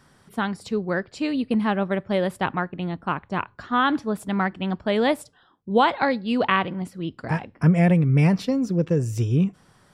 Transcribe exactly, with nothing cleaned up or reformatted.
songs to work to, you can head over to playlist dot marketing o'clock dot com to listen to Marketing a Playlist. What are you adding this week, Greg? I, I'm adding Mansions with a Z.